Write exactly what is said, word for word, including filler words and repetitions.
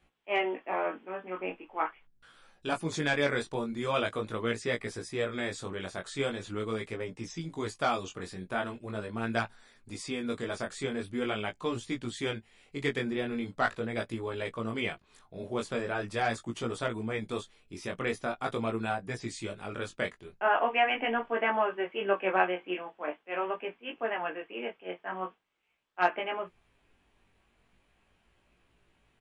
and uh, dos mil veinticuatro. La funcionaria respondió a la controversia que se cierne sobre las acciones luego de que veinticinco estados presentaron una demanda diciendo que las acciones violan la Constitución y que tendrían un impacto negativo en la economía. Un juez federal ya escuchó los argumentos y se apresta a tomar una decisión al respecto. Uh, obviamente no podemos decir lo que va a decir un juez, pero lo que sí podemos decir es que estamos, uh, tenemos